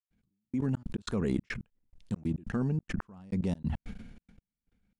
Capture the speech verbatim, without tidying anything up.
We were not discouraged, and we determined to try again.